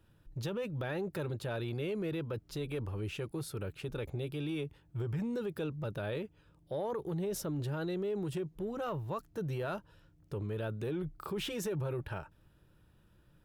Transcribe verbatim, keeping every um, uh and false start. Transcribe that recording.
जब एक बैंक कर्मचारी ने मेरे बच्चे के भविष्य को सुरक्षित रखने के लिए विभिन्न विकल्प बताए और उन्हें समझाने में मुझे पूरा वक्त दिया तो मेरा दिल खुशी से भर उठा।